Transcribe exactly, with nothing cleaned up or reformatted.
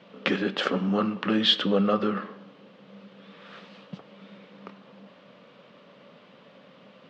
get it from one place to another.